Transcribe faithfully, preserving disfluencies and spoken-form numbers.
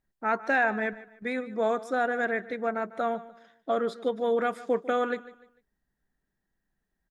आता है, मैं भी बहुत सारे वैरायटी बनाता हूँ और उसको पूरा फोटो